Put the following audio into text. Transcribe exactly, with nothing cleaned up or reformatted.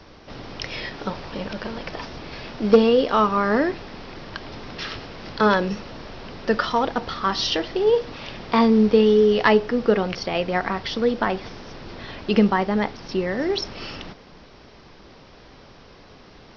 Oh, maybe I'll go like this. They are, um, they're called Apostrophe, and they, I googled them today. They are actually by, you can buy them at Sears.